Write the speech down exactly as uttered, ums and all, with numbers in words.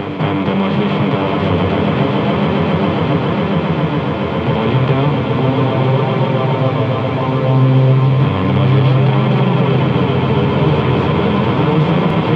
And the modulation down. Volume down. And the modulation down.